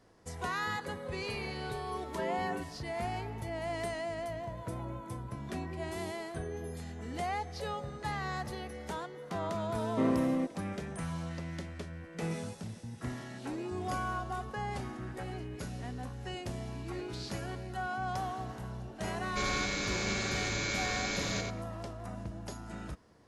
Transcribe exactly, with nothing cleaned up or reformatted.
Find the field where it's shaded. You can let your magic unfold. You are my baby, and I think you should know that I'm feeling better.